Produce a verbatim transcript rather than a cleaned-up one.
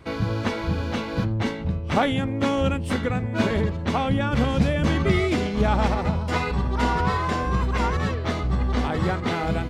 Ay, ignorancia grande, allá no de mi vida. Ay, ignorancia